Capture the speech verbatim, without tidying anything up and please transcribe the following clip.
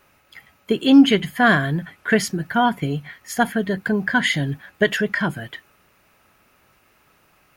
The injured fan, Chris McCarthy, suffered a concussion but recovered.